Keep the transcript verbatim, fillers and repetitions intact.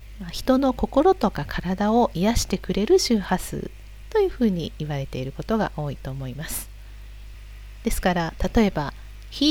人の心とか体を癒してくれる周波数というふうに言われていることが多いと思います。ですから例えば